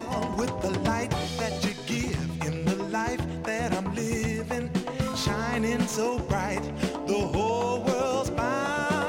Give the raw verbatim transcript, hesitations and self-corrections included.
With the light that you give in the life that I'm living, shining so bright, the whole world's mine.